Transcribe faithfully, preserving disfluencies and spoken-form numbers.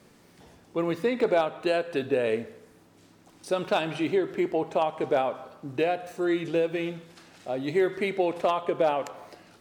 When we think about debt today, sometimes you hear people talk about debt-free living. Uh, you hear people talk about